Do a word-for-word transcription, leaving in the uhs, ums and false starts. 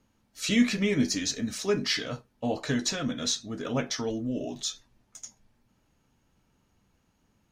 Few communities in Flintshire are coterminous with electoral wards.